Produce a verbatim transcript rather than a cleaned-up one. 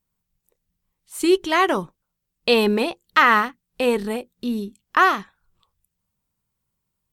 Sí, claro. M A R I A.